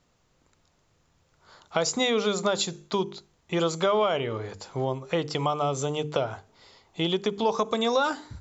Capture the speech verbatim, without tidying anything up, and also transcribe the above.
А с ней уже значит тут и разговаривает, вон этим она занята. Или ты плохо поняла?